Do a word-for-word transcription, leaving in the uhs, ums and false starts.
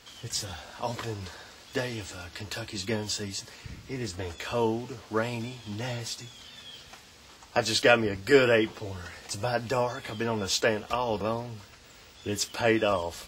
It's an opening day of uh, Kentucky's gun season. It has been cold, rainy, nasty. I just got me a good eight-pointer. It's about dark. I've been on the stand all along. It's paid off.